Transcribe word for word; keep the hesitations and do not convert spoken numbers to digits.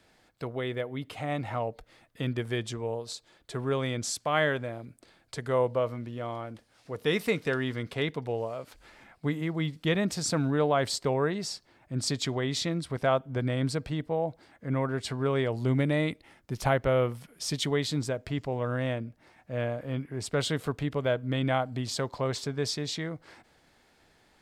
the way that we can help individuals to really inspire them to go above and beyond what they think they're even capable of. We we get into some real life stories and situations without the names of people in order to really illuminate the type of situations that people are in, uh, and especially for people that may not be so close to this issue.